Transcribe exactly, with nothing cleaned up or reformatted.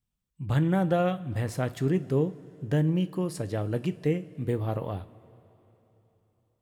ᱵᱟᱱᱱᱟᱫᱟ ᱵᱷᱮᱥᱟ ᱪᱩᱨᱤᱛ ᱫᱚ ᱫᱟᱹᱱᱢᱤ ᱠᱚ ᱥᱟᱡᱟᱣ ᱞᱟᱹᱜᱤᱫ ᱛᱮ ᱵᱮᱣᱦᱟᱨᱚᱜᱼᱟ ᱾